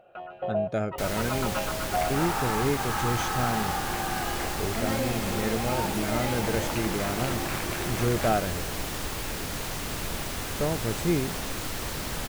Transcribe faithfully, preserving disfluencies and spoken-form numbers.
अंतःकरण में एक एक चेष्टा में પોતાની નિર્મળ જ્ઞાન દ્રષ્ટિ દ્વારા જોતા રહે તો પછી